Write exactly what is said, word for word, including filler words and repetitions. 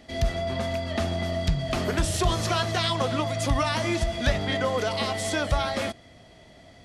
When the sun's gone down, I'd love it to rise. Let me know that I've survived.